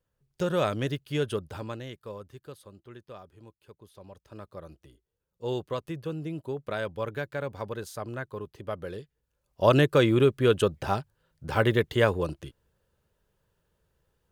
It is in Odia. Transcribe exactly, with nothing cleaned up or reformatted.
ଉତ୍ତର ଆମେରିକୀୟ ଯୋଦ୍ଧାମାନେ ଏକ ଅଧିକ ସନ୍ତୁଳିତ ଆଭିମୁଖ୍ୟକୁ ସମର୍ଥନ କରନ୍ତି ଓ ପ୍ରତିଦ୍ୱନ୍ଦ୍ୱୀଙ୍କୁ ପ୍ରାୟ ବର୍ଗାକାର ଭାବରେ ସାମ୍ନା କରୁଥିବାବେଳେ, ଅନେକ ୟୁରୋପୀୟ ଯୋଦ୍ଧା ଧାଡ଼ିରେ ଠିଆ ହୁଅନ୍ତି ।